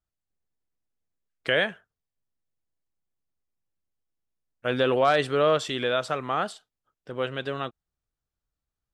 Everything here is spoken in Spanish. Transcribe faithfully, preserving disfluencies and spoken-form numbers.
¿Qué? El del Wise, bro, si le das al más, te puedes meter una...